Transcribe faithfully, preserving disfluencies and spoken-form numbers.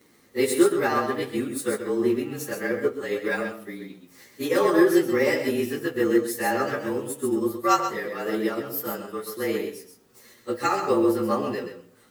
They stood round in a huge circle, leaving the center of the playground free. The elders and grandees of the village sat on their own stools, brought there by their young sons or slaves. Kakamko was among them.